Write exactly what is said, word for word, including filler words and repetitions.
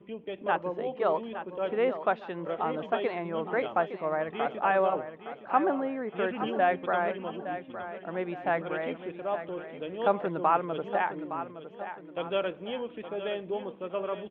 Not to say guilt, today's questions on the second annual Great Bicycle Ride Across Iowa, commonly referred to SAGBRAI, or maybe SAGBRAI, come from the bottom of the stack.